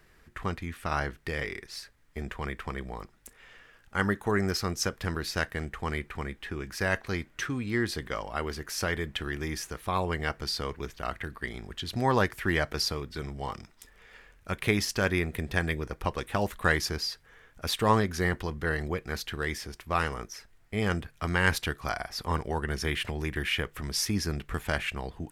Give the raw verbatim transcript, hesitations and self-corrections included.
twenty-five days in twenty twenty-one. I'm recording this on September second, twenty twenty-two. Exactly two years ago, I was excited to release the following episode with Doctor Green, which is more like three episodes in one. A case study in contending with a public health crisis, a strong example of bearing witness to racist violence, and a masterclass on organizational leadership from a seasoned professional who